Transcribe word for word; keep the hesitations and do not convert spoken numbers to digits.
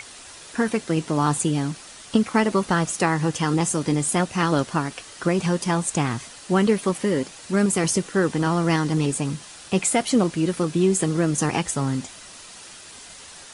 Perfectly Palacio. Incredible five-star hotel nestled in a Sao Paulo park, great hotel staff, wonderful food, rooms are superb and all around amazing. Exceptional beautiful views and rooms are excellent.